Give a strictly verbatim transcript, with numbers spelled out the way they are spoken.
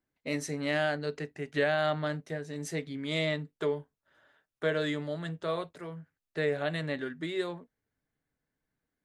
enseñándote, te llaman, te hacen seguimiento, pero de un momento a otro te dejan en el olvido